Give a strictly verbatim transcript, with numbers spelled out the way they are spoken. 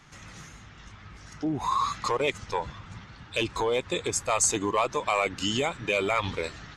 Uh, correcto. El cohete está asegurado a la guía de alambre.